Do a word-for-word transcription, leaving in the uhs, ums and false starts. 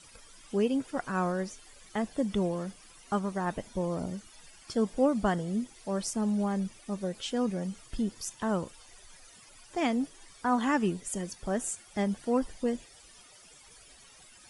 waiting for hours at the door of a rabbit burrow, till poor Bunny or some one of her children peeps out. "Then I'll have you," says Puss, and forthwith